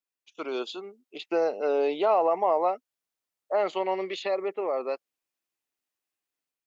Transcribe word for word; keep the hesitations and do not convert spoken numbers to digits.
Sürüyorsun. İşte e, yağla mağla. En son onun bir şerbeti var zaten.